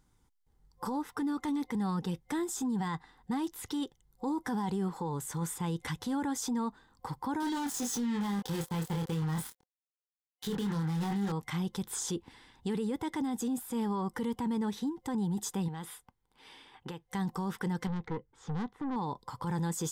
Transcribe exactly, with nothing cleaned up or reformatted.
幸福の科学の月刊誌には毎月大川隆法総裁書き下ろしの心の指針が掲載されています。日々の悩みを解決し、より豊かな人生を送るためのヒントに満ちています。月刊幸福の科学しがつ号心の指